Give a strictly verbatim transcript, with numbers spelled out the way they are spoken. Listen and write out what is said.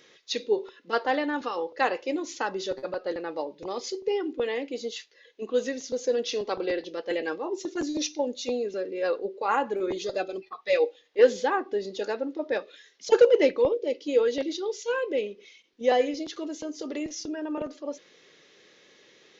Tipo, batalha naval. Cara, quem não sabe jogar batalha naval? Do nosso tempo, né? Que a gente, inclusive, se você não tinha um tabuleiro de batalha naval, você fazia os pontinhos ali, o quadro e jogava no papel. Exato, a gente jogava no papel. Só que eu me dei conta que hoje eles não sabem. E aí a gente conversando sobre isso, meu namorado falou assim,